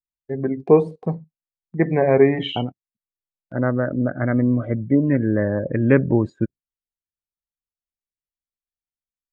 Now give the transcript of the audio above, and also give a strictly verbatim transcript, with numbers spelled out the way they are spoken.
بالتوست، جبنة قريش. أنا أنا ب م أنا من مُحبّين ال اللِّب والسوداني.